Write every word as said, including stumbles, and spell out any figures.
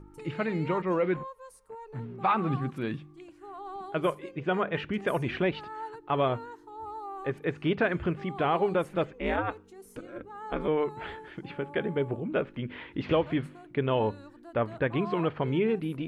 Ich fand den Jojo Rabbit wahnsinnig witzig. Also, ich sag mal, er spielt ja auch nicht schlecht, aber es, es geht da im Prinzip darum, dass, dass er, also, ich weiß gar nicht mehr, worum das ging. Ich glaube, wir, genau, da, da ging es um eine Familie, die, die